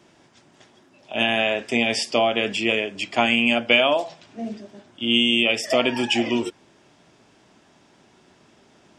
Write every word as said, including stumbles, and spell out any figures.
É, tem a história de, de Caim e Abel e a história do dilúvio.